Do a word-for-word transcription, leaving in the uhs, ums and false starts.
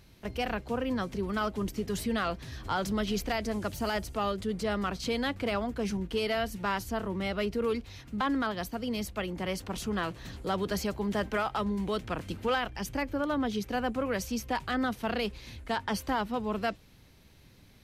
perquè recorrin al Tribunal Constitucional. Els magistrats encapçalats pel jutge Marchena creuen que Junqueras, Bassa, Romeva i Turull van malgastar diners per interès personal. La votació ha comptat, però, amb un vot particular. Es tracta de la magistrada progressista Anna Ferrer, que està a favor de